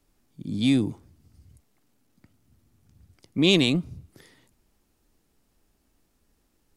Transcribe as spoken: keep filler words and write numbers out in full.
you. Meaning,